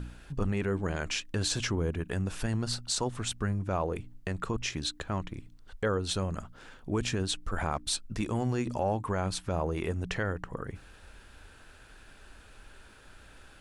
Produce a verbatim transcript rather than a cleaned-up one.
Bonita Ranch is situated in the famous Sulphur Spring Valley in Cochise County, Arizona, which is perhaps the only all-grass valley in the territory.